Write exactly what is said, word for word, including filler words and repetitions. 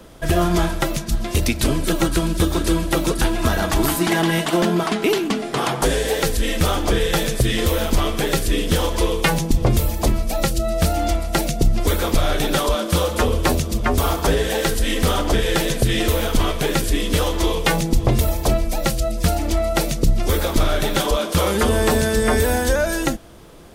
Eti tum tuku tum tuku tum tuku marabuzi yamegoma. Mapenzi mapenzi oya mapenzi nyoko. Weka mbali na watoto. Mapenzi mapenzi oya mapenzi nyoko. Weka mbali na watoto.